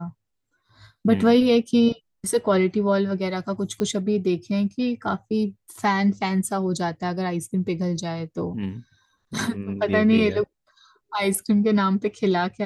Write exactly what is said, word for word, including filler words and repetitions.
But हम्म। वही है कि जैसे क्वालिटी वॉल वगैरह का कुछ कुछ अभी देखे हैं कि काफी फैन फैन सा हो जाता है अगर आइसक्रीम पिघल जाए तो। हम्म। तो हम्म, ये पता नहीं भी ये है। लोग आइसक्रीम के नाम पे खिला क्या